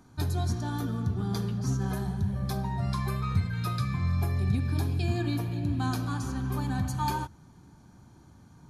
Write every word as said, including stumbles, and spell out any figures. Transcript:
Just down on one side, and you can hear it in my accent when I talk.